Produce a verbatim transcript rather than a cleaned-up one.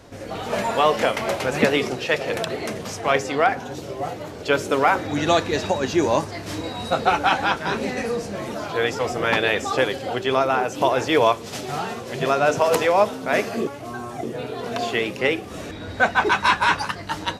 Welcome. Let's get you some chicken. Spicy wrap? Just the wrap? Would you like it as hot as you are? Chili sauce and mayonnaise. Chili, would you like that as hot as you are? Would you like that as hot as you are? Hey? Cheeky.